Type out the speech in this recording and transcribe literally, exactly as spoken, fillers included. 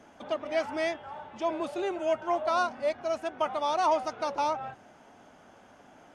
उत्तर प्रदेश में जो मुस्लिम वोटरों का एक तरह से बंटवारा हो सकता था,